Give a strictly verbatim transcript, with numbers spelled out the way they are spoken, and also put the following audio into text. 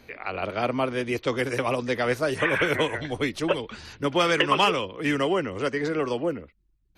Alargar más de diez toques de balón de cabeza yo lo veo muy chungo. No puede haber uno malo y uno bueno, o sea, tiene que ser los dos buenos.